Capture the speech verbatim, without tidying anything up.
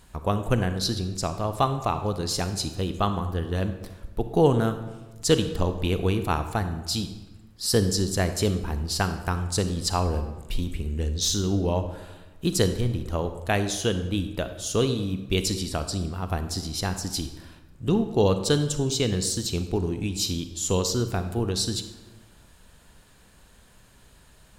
关困难的事情找到方法，或者想起可以帮忙的人。不过呢，这里头别违法犯纪，甚至在键盘上当正义超人，批评人事物哦。一整天里头该顺利的，所以别自己找自己麻烦，自己吓自己。如果真出现的事情不如预期，琐事反复的事情